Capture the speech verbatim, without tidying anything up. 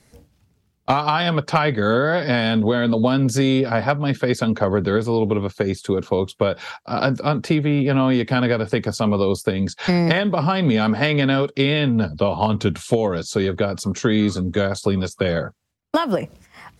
Uh, I am a tiger and wearing the onesie. I have my face uncovered. There is a little bit of a face to it, folks. But uh, on T V, you know, you kind of got to think of some of those things. Mm. And behind me, I'm hanging out in the haunted forest. So you've got some trees and ghastliness there. Lovely.